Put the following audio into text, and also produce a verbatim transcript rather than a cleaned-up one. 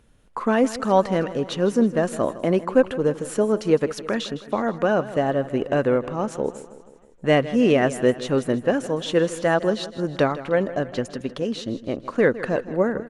Christ called him a chosen vessel and equipped with a facility of expression far above that of the other apostles, that he, as the chosen vessel, should establish the doctrine of justification in clear-cut words.